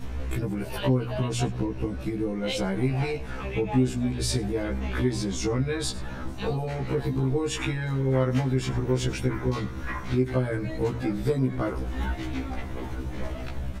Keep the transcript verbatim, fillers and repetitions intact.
κοινοβουλευτικό εκπρόσωπο, τον κύριο Λαζαρίδη, ο οποίος μίλησε για γκρίζες ζώνες. Ο Πρωθυπουργός και ο αρμόδιος Υπουργός Εξωτερικών είπαν ότι δεν υπάρχουν